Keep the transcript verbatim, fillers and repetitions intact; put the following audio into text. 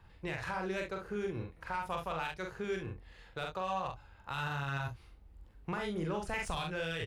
เนี่ยค่าเลือดก็ขึ้นค่าฟอสฟอรัสก็ขึ้นแล้วก็อ่าไม่มีโรคแทรกซ้อนเลย